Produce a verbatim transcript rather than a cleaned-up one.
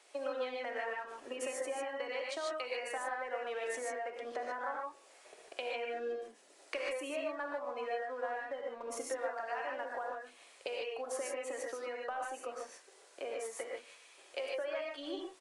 Núñez Medrano, licenciada en Derecho, egresada de la Universidad de Quintana Roo. Eh, crecí en una comunidad rural del municipio de Bacalar, en la cual eh, cursé mis estudios básicos. Este, estoy aquí